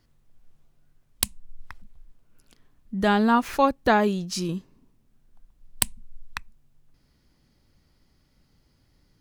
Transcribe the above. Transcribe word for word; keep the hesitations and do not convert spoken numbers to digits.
Dalafɔta yi dzi.